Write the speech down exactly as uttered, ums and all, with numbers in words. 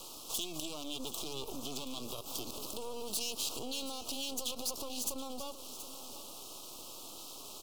Kingi, a nie dopiero duże mandaty. Bo ludzi nie ma pieniędzy, żeby zapłacić te mandaty.